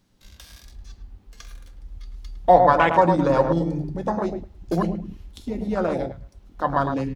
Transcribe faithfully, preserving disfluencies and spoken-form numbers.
ออกมาได้ก็ดีแล้วมึงไม่ต้องไปอุ้ยเครียดที่อะไรกันกับมันเลย